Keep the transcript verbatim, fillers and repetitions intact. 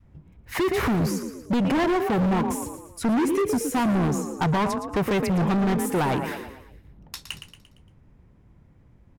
Faithfuls, they gather for mosques to listen to sermons about Prophet Muhammad's life.